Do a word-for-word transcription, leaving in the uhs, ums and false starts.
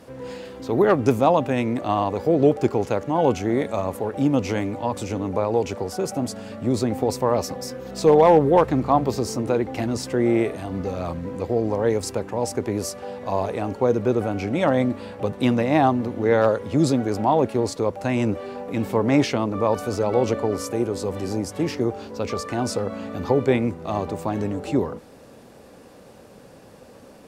So we are developing uh, the whole optical technology uh, for imaging oxygen and biological systems using phosphorescence. So our work encompasses synthetic chemistry and um, the whole array of spectroscopies uh, and quite a bit of engineering, but in the end we are using these molecules to obtain information about physiological status of diseased tissue, such as cancer, and hoping uh, to find a new cure.